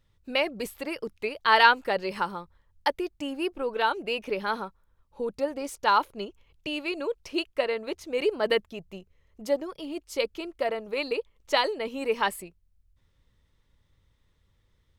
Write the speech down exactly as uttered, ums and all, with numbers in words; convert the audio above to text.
ਮੈਂ ਬਿਸਤਰੇ ਉੱਤੇ ਆਰਾਮ ਕਰ ਰਿਹਾ ਹਾਂ ਅਤੇ ਟੀਵੀ ਪ੍ਰੋਗਰਾਮ ਦੇਖ ਰਿਹਾ ਹਾਂ। ਹੋਟਲ ਦੇ ਸਟਾਫ ਨੇ ਟੀਵੀ ਨੂੰ ਠੀਕ ਕਰਨ ਵਿੱਚ ਮੇਰੀ ਮਦਦ ਕੀਤੀ ਜਦੋਂ ਇਹ ਚੈੱਕ ਇਨ ਕਰਨ ਵੇਲੇ ਚੱਲ ਨਹੀਂ ਰਿਹਾ ਸੀ।